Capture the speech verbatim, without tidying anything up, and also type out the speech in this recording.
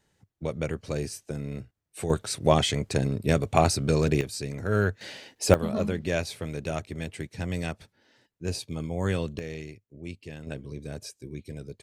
what better place than Forks, Washington? You have a possibility of seeing her, several other guests from the documentary coming up this Memorial Day weekend. I believe that's the weekend of the